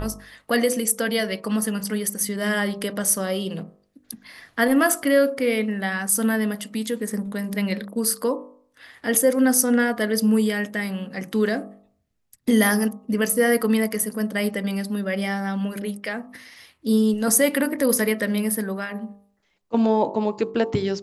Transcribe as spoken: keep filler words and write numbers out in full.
cuál es la historia de cómo se construye esta ciudad y qué pasó ahí, ¿no? Además, creo que en la zona de Machu Picchu, que se encuentra en el Cusco, al ser una zona tal vez muy alta en altura, la diversidad de comida que se encuentra ahí también es muy variada, muy rica. Y no sé, creo que te gustaría también ese lugar. ¿Cómo, cómo qué platillos